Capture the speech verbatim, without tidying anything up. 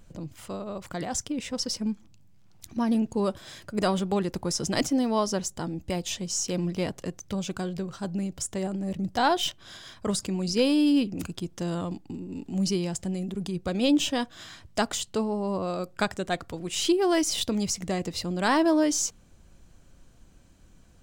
там, в, в коляске еще совсем маленькую, когда уже более такой сознательный возраст, там пять, шесть, семь лет, это тоже каждые выходные постоянно Эрмитаж, Русский музей, какие-то музеи остальные другие поменьше, так что как-то так получилось, что мне всегда это все нравилось.